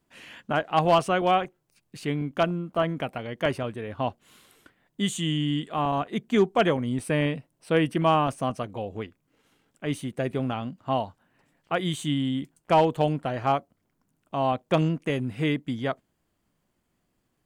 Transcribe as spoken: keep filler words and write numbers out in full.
来，阿华师，我先简单甲大家介绍一下吼。伊是啊一九八六年生，所以即马三十五岁。啊，伊是台中人吼。啊，伊是交通大学啊光电系毕业。